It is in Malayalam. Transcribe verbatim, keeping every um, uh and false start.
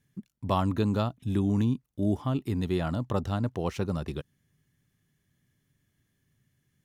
ബാൺഗംഗ, ലൂണി, ഊഹാൽ എന്നിവയാണ് പ്രധാന പോഷകനദികൾ.